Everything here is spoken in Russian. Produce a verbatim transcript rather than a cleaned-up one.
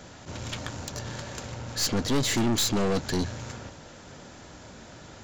смотреть фильм снова ты.